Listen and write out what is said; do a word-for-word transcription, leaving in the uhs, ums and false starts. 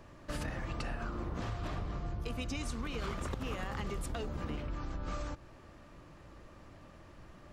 Fairy tale. If it is real, it's here and it's opening.